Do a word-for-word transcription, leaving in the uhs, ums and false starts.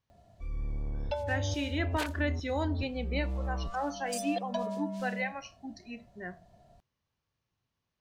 Раҫҫейре панкратион енӗпе кунашкал шайри ӑмӑрту пӗрремӗш хут иртнӗ.